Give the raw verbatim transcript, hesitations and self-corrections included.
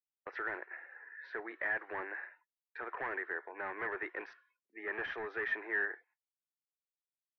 Let's run it. So we add one to the quantity variable. Now remember the inst the initialization here